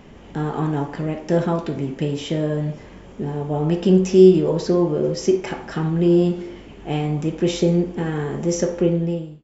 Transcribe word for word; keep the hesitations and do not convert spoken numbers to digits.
uh on our character how to be patient uh while making tea you also will sit ca~ calmly and discipline uh disciplinely